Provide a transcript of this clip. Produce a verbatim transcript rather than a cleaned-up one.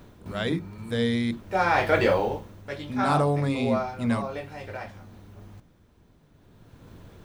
right? They ได้ก็เดี๋ยวไปกินข้าว not only you know